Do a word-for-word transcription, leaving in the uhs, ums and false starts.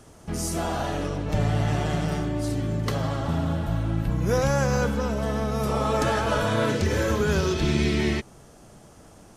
Silent man to God. Forever, forever you will be.